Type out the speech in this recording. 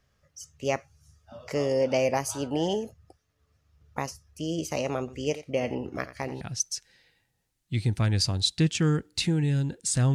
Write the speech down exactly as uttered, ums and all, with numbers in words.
Setiap ke daerah sini pasti saya mampir dan makan. You can find us on Stitcher, TuneIn, Sound